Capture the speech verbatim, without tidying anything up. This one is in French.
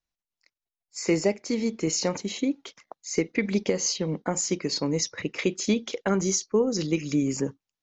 Ses activités scientifiques, ses publications ainsi que son esprit critique indisposent l'Église.